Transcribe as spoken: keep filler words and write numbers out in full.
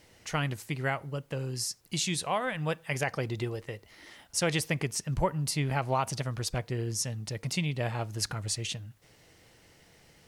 trying to figure out what those issues are and what exactly to do with it. So I just think it's important to have lots of different perspectives and to continue to have this conversation.